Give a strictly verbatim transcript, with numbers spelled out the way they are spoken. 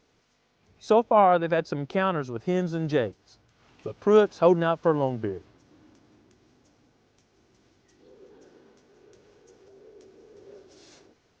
So far, they've had some encounters with hens and jays, but Pruitt's holding out for a longbeard.